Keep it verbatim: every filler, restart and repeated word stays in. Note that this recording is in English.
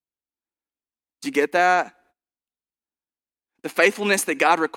Do you get that? The faithfulness that God requires